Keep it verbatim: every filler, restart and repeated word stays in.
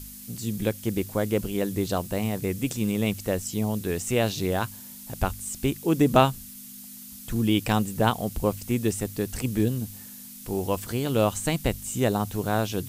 du Bloc québécois, Gabriel Desjardins, avait décliné l'invitation de C H G A à participer au débat. Tous les candidats ont profité de cette tribune pour offrir leur sympathie à l'entourage